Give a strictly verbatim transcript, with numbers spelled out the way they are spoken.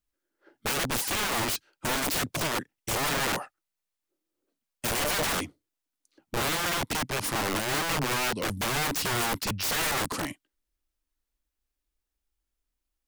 There will be foreigners who will take part in the war. And hopefully, more and more people from around the world are volunteering to join Ukraine.